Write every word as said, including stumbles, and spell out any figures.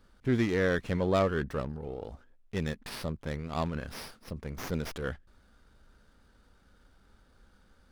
Through the air came a louder drum roll, in it something ominous, something sinister.